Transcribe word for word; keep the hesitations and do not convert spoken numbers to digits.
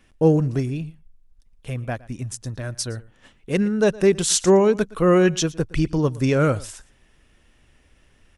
"Only," came back the instant answer, "in that they destroy the courage of the people of the earth."